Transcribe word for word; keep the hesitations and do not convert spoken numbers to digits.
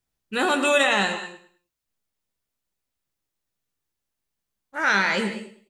No es Honduras. Ay.